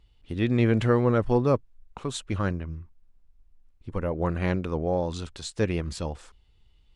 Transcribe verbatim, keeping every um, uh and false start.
He didn't even turn when I pulled up, close behind him. He put out one hand to the wall as if to steady himself.